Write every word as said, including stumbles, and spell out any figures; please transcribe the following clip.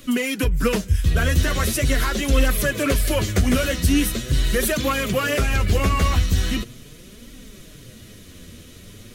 made the blow. La letra va shake happy when you're afraid to the foot. We know the G's. They say boy, boy, boy, boy.